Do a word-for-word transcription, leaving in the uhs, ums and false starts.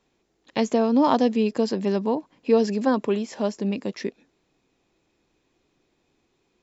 as there were no other vehicles available he was given a police hearse to make a trip